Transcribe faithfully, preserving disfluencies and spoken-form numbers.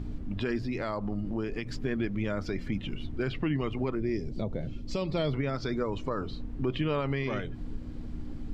Jay-Z album with extended Beyonce features. That's pretty much what it is. Okay. Sometimes Beyonce goes first, but you know what I mean? Right.